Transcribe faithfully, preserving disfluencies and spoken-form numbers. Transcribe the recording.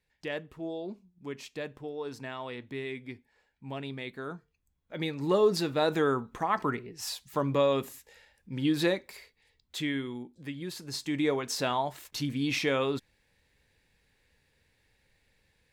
Deadpool, which Deadpool is now a big moneymaker. I mean, loads of other properties, from both music to the use of the studio itself, T V shows.